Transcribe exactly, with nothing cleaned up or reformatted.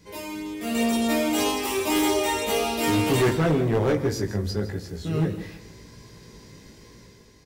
Vous ne pouvez pas ignorer que c'est comme ça que c'est sauvé. Mmh.